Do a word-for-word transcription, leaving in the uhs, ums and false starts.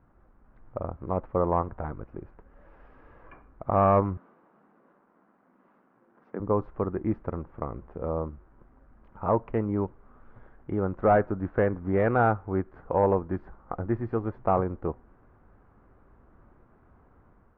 uh, not for a long time at least. Um, same goes for the Eastern Front. Um, how can you even try to defend Vienna with all of this? Uh, this is Joseph Stalin too.